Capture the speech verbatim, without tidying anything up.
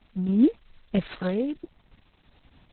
Me? Afraid?